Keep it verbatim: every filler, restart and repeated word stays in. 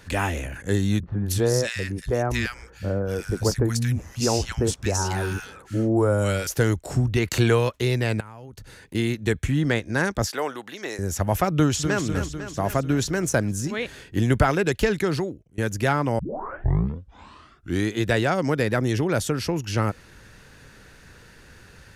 guerre. Euh, il utilisait les termes, euh, c'est quoi, c'est quoi, c'est une mission spéciale, spéciale ou euh, c'était un coup d'éclat in and out. Et depuis maintenant, parce que là, on l'oublie, mais ça va faire deux, deux semaines. semaines, semaines ça va faire deux semaines samedi. Oui. Il nous parlait de quelques jours. Il a dit, garde, on... Et, et d'ailleurs, moi, dans les derniers jours, la seule chose que j'en...